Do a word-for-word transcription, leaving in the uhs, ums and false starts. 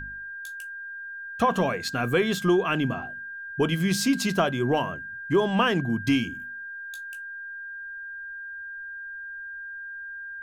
Tortoise na very slow animal, but if you see cheetah dey run, your mind go dey.